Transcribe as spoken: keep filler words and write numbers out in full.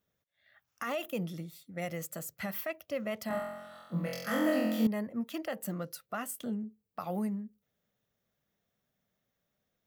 Eigentlich wäre es das perfekte Wetter, um mit anderen Kindern im Kinderzimmer zu basteln, bauen